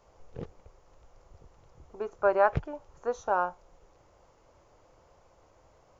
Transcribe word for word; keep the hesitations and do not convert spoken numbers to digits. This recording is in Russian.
беспорядки в сша